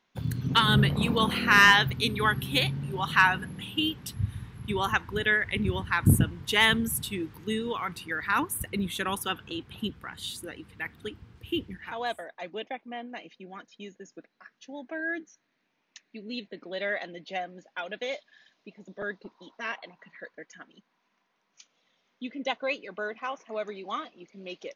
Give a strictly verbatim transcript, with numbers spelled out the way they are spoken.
Um, you will have in your kit, you will have paint, you will have glitter, and you will have some gems to glue onto your house. And you should also have a paintbrush so that you can actually paint your house. However, I would recommend that if you want to use this with actual birds, you leave the glitter and the gems out of it, because a bird could eat that and it could hurt their tummy. You can decorate your birdhouse however you want. You can make it